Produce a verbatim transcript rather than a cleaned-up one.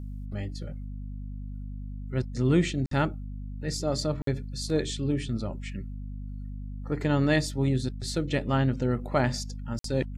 made to it. Resolution tab. This starts off with a search solutions option. Clicking on this will use the subject line of the request and search